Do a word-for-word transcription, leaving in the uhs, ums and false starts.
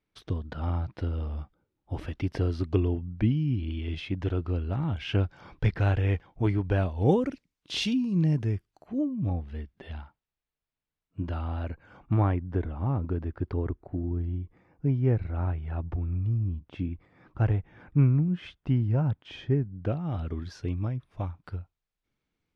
Stodată, o fetiță zglobie și drăgălașă, pe care o iubea oricine de cum o vedea. Dar mai dragă decât oricui îi era ea bunicii, care nu știa ce daruri să-i mai facă.